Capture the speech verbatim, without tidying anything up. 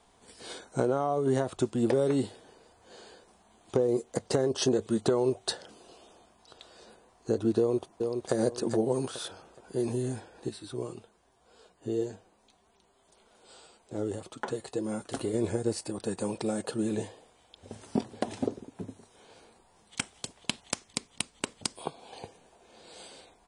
And now we have to be very paying attention that we don't that we don't don't add worms in here. This is one here. Now we have to take them out again. That's what I don't like really.